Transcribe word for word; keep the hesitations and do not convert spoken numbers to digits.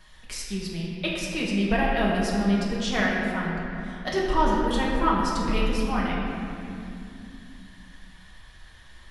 Excuse me, excuse me, but I owe this money to the charity fund, a deposit which I promised to pay this morning.